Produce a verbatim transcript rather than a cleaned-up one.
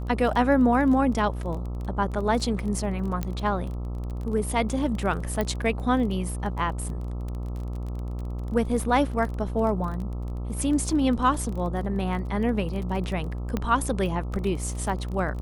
I grow ever more and more doubtful about the legend concerning Monticelli, who is said to have drunk such great quantities of absinthe. With his life work before one, it seems to me impossible that a man enervated by drink could possibly have produced such work.